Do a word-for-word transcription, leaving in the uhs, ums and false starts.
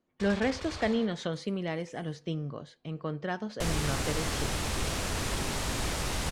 Los restos caninos son similares a los dingos encontrados en el norte de Chile.